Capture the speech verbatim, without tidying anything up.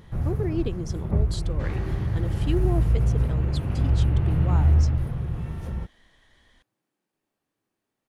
Overeating is an old story, and a few more fits of illness will teach you to be wise.